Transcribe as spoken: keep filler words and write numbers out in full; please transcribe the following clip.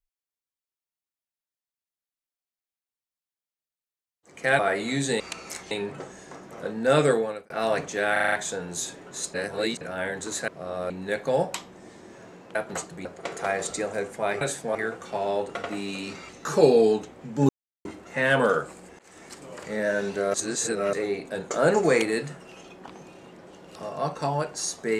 by using another one of Alec Jackson's lead irons. This has uh, nickel. Happens to be a tie steelhead fly. This fly here called the Cold Blue Hammer, and uh, this is a, an unweighted. Uh, I'll call it spade.